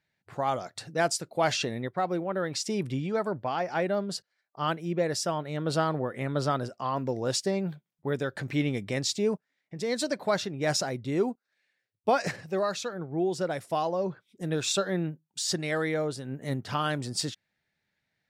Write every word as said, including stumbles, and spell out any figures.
product? That's the question. And you're probably wondering, Steve, do you ever buy items on eBay to sell on Amazon where Amazon is on the listing, where they're competing against you? And to answer the question, yes, I do. But there are certain rules that I follow, and there's certain scenarios and, and times and situations